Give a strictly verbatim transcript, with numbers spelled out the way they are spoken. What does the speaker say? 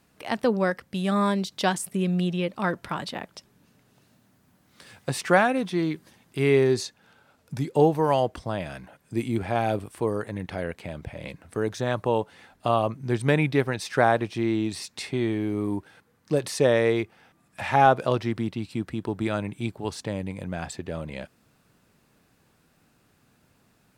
at the work beyond just the immediate art project? A strategy is the overall plan that you have for an entire campaign. For example, um, there's many different strategies to, let's say, have L G B T Q people be on an equal standing in Macedonia.